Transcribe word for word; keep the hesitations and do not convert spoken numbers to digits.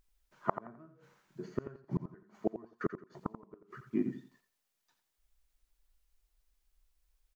However, the first modern four-stroke snowmobile produced.